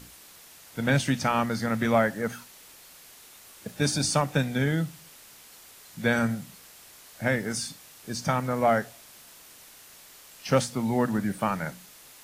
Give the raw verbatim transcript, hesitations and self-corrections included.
the ministry time is going to be like, if if this is something new, then hey, it's it's time to like trust the Lord with your finance.